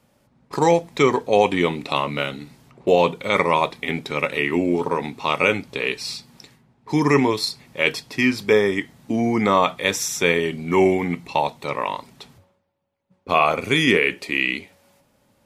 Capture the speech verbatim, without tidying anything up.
Propter odium tamen, quod erat inter eorum parentes, Purmus et tisbe una esse non poterant. Parieti